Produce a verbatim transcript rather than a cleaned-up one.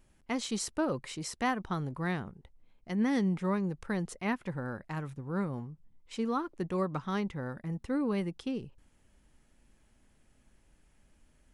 As she spoke, she spat upon the ground, and then, drawing the prince after her out of the room, she locked the door behind her and threw away the key.